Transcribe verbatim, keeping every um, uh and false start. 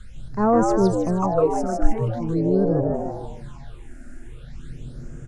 Alice was always so painfully little.